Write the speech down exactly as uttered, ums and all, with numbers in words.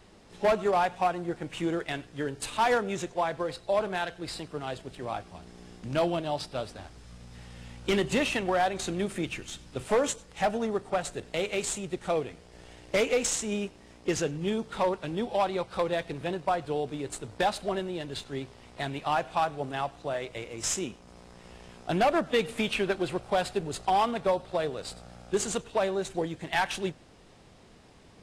Plug your iPod into your computer and your entire music library is automatically synchronized with your iPod. No one else does that. In addition, we're adding some new features. The first, heavily requested, A A C decoding. A A C is a new, code, a new audio codec invented by Dolby. It's the best one in the industry, and the iPod will now play A A C. Another big feature that was requested was on-the-go playlist. This is a playlist where you can actually